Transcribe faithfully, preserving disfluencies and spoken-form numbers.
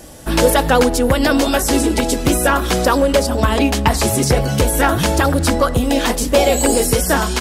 Osaka uchi wana muma suzi ndichipisa. Changu ndesha ngari ashisi shekukesa. Changu chipo ini hatipere kungesesa.